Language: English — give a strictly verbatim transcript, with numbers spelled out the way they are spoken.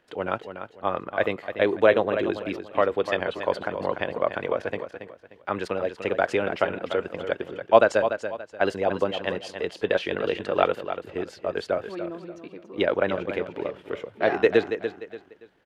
or not. Or not. Um, I think I, what I don't want to do is be part of what Sam Harris would call some kind of moral panic about Kanye West. I think I'm just going to like take a backseat on it and try and observe the thing objectively. All that said, I listen to the album a bunch, and it's it's pedestrian in relation to a lot of a lot of his other stuff. Well, you know yeah, what I know he'd be capable of, for sure. Yeah. I, there's, there's, there's, there's,